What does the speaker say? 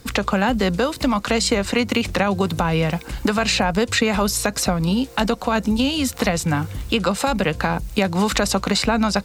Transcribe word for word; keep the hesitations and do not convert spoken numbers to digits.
czekolady był w tym okresie Friedrich Traugott Bayer. Do Warszawy przyjechał z Saksonii, a dokładniej z Drezna. Jego fabryka, jak wówczas określano